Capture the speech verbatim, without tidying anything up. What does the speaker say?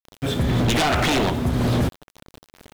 you gotta peel them.